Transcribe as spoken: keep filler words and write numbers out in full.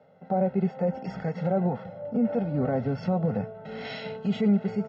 Пора перестать искать врагов. Интервью «Радио Свобода». Еще не посетил